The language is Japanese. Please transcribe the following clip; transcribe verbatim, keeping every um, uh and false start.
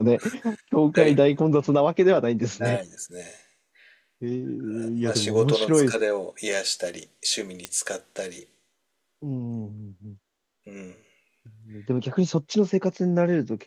ね。教会大混雑なわけではないんですね。ないですね。えー、いや、まあ、仕事の疲れを癒したり、趣味に使ったり。うん。うん。でも逆にそっちの生活になれると